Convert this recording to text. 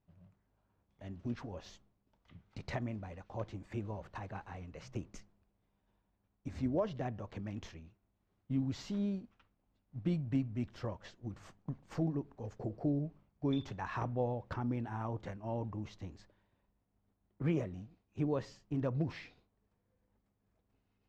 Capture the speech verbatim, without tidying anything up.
and which was determined by the court in favor of Tiger Eye and the state. If you watch that documentary, you will see big, big, big trucks with full of cocoa going to the harbor, coming out, and all those things. Really, he was in the bush.